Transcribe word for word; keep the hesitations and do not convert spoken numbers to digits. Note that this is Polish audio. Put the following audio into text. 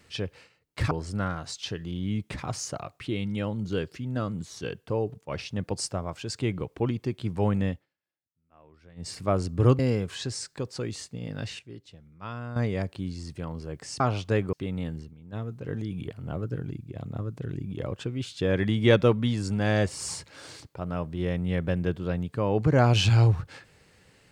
czy z nas, czyli kasa, pieniądze, finanse, to właśnie podstawa wszystkiego. Polityki, wojny, małżeństwa, zbrodni, wszystko co istnieje na świecie ma jakiś związek z każdego pieniędzmi. Nawet religia, nawet religia, nawet religia. Oczywiście religia to biznes. Panowie, nie będę tutaj nikogo obrażał.